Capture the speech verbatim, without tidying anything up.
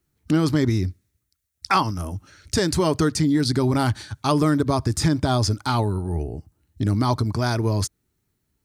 It was maybe, I don't know, ten, twelve, thirteen years ago when I, I learned about the ten thousand hour rule. You know, Malcolm Gladwell